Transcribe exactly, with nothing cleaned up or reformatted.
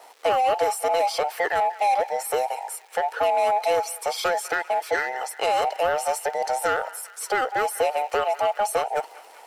The new destination for unbeatable savings. From premium gifts to show-stopping fails and irresistible desserts. Start by saving thirty-three percent with